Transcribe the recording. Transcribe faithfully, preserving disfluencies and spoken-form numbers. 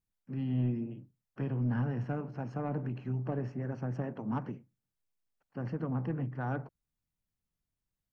Y, pero nada, esa salsa barbecue parecía era salsa de tomate. Salsa de tomate mezclada